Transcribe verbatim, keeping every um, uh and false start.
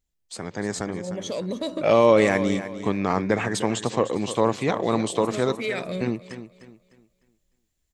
سنة تانية بسم ثانوي. الله ما شاء الله. اه يعني كنا عندنا حاجة اسمها مصطفى مستوى رفيع، وانا مستوى رفيع مستوى ده. رفيع اه. مم.